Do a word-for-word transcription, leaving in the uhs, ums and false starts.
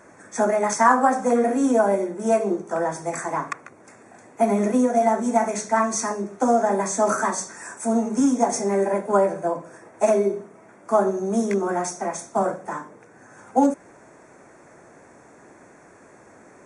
Sobre las aguas del río el viento las dejará. En el río de la vida descansan todas las hojas fundidas en el recuerdo. Él con mimo las transporta. Un